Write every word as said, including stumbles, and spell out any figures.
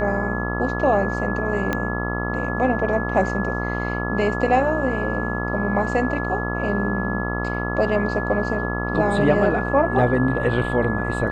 justo al centro de, de bueno, perdón, al centro, de este lado, de como más céntrico, en, podríamos conocer la ¿Cómo se llama la, la avenida Reforma? Exacto.